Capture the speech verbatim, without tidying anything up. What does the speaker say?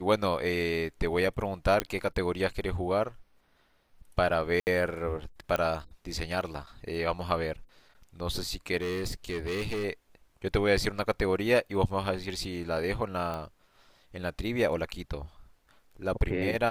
Y bueno, eh, te voy a preguntar qué categorías quieres jugar para ver, para diseñarla. Eh, vamos a ver. No sé si querés que deje. Yo te voy a decir una categoría y vos me vas a decir si la dejo en la, en la trivia o la quito. La Ok, primera